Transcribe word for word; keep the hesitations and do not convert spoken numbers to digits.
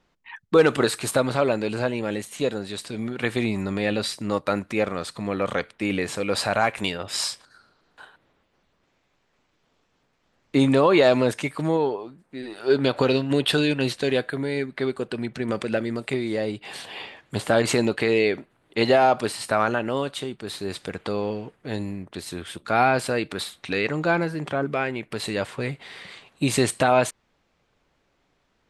Bueno, pero es que estamos hablando de los animales tiernos. Yo estoy refiriéndome a los no tan tiernos como los reptiles o los arácnidos. Y no, y además que como eh, me acuerdo mucho de una historia que me, que me contó mi prima, pues la misma que vi ahí. Me estaba diciendo que ella pues estaba en la noche y pues se despertó en pues, su su casa y pues le dieron ganas de entrar al baño y pues ella fue y se estaba